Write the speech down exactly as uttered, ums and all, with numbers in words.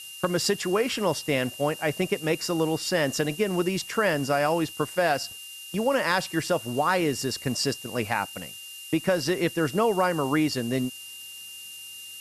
from a situational standpoint, I think it makes a little sense. And again, with these trends, I always profess, you want to ask yourself, why is this consistently happening? Because if there's no rhyme or reason, then